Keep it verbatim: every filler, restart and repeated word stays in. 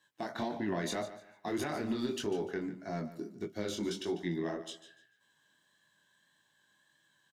That can't be right. I, I was at another talk, and um, the, the person was talking about